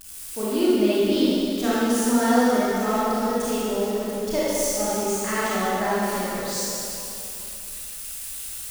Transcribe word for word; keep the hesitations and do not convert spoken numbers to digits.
For you, maybe, Johnny smiled and dropped on the table with the tips of his agile brown fingers.